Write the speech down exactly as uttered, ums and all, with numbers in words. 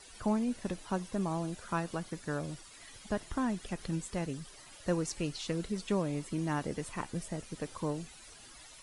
Corny could have hugged them all and cried like a girl, but pride kept him steady, though his face showed his joy as he nodded his hatless head with a cool